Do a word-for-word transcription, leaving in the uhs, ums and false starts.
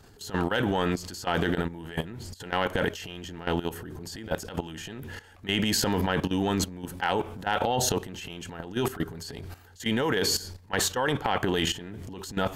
some red ones decide they're going to move in. So now I've got a change in my allele frequency. That's evolution. Maybe some of my blue ones move out. That also can change my allele frequency. So you notice my starting population looks nothing